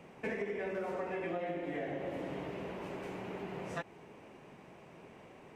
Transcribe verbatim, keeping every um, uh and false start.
Category के अंदर अपन ने डिवाइड किया है।